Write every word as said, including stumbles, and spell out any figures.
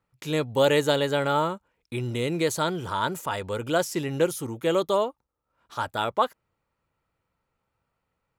कितलें बरें जालें जाणा, इंडेन गॅसान ल्हान फायबर ग्लास सिलिंडर सुरू केलो तो. हाताळपाक